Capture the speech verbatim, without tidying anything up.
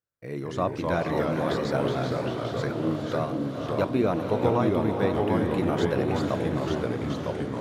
Ei osaa pitää riemua sisällään, se huutaa, ja pian koko laituri peittyy kinastelemista.